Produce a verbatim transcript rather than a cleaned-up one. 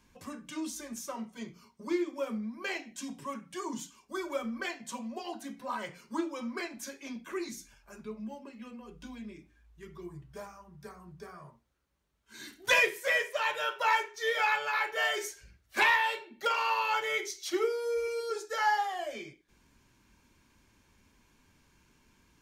producing something. We were meant to produce. We were meant to multiply. We were meant to increase. And the moment you're not doing it, you're going down, down, down. This is Adabanji Alades. Thank God it's Tuesday.